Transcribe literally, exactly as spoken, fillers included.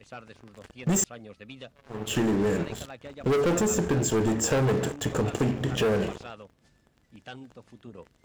A pesar de sus doscientos años de vida, truly wins. The participants were determined to complete the journey. Y tanto futuro